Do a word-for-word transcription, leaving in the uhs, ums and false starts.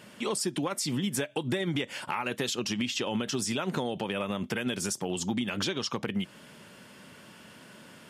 I o sytuacji w lidze, o Dębie, ale też oczywiście o meczu z Ilanką opowiada nam trener zespołu z Gubina Grzegorz Kopernik.